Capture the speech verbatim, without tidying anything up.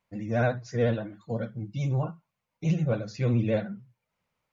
finalidad sea la mejora continua es la evaluación y learning.